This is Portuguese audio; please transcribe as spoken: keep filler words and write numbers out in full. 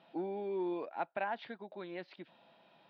O a prática que eu conheço que